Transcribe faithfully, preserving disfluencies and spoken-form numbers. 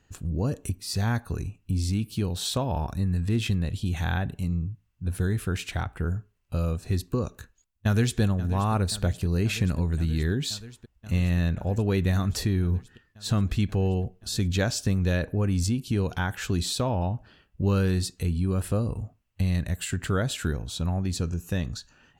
what exactly Ezekiel saw in the vision that he had in the very first chapter of his book. Now, there's been a now, lot been, of speculation been, over the been, years, been, been, and all the way down to some people suggesting that what Ezekiel actually saw was a U F O and extraterrestrials and all these other things.